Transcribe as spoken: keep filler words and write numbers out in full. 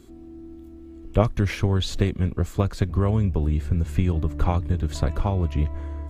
Doctor Shore's statement reflects a growing belief in the field of cognitive psychology